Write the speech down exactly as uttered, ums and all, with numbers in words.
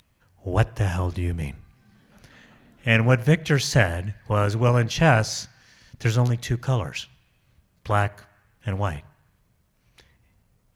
What the hell do you mean? And what Victor said was, well, in chess, there's only two colors, black and white.